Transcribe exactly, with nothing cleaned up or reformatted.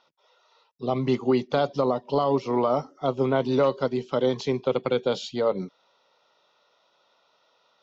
L'ambigüitat de la clàusula ha donat lloc a diferents interpretacions.